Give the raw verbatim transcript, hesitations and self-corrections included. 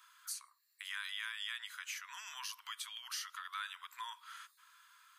Я, я, я не хочу. Ну, может быть, лучше когда-нибудь, но...